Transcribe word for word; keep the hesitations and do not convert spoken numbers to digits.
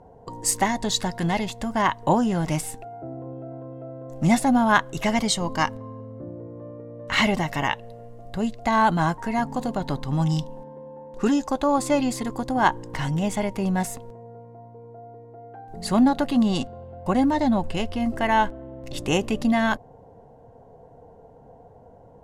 スタートしたくなる人が多いようです。皆様はいかがでしょうか。春だからといった枕言葉とともに、古いことを整理することは歓迎されています。そんな時にこれまでの経験から否定的な